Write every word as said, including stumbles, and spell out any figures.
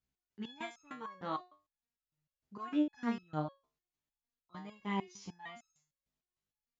皆様のご理解をお願いします。